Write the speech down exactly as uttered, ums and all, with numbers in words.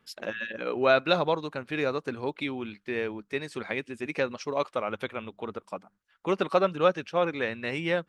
آه، وقبلها برضو كان في رياضات الهوكي والت- والتنس والحاجات اللي زي دي كانت مشهوره اكتر على فكره من كره القدم. كره القدم دلوقتي اتشهرت لان هي